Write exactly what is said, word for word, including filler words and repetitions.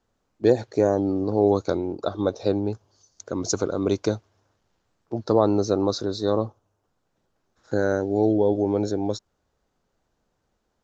بيحكي عن إن هو كان أحمد حلمي كان مسافر أمريكا، وطبعا نزل مصر زيارة. ف- وهو أول ما نزل مصر